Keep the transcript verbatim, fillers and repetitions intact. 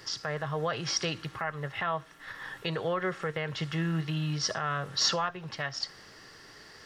by the Hawaii State Department of Health in order for them to do these uh, swabbing tests.